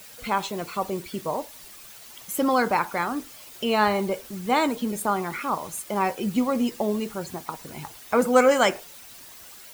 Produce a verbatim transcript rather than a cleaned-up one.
passion of helping people, similar background. And then it came to selling our house. And I, you were the only person that popped in my head. I was literally like,